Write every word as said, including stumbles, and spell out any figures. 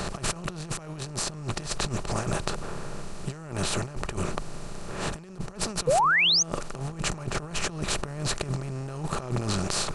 I felt as if I was in some distant planet, Uranus or Neptune, and in the presence of phenomena of which my terrestrial experience gave me no cognizance.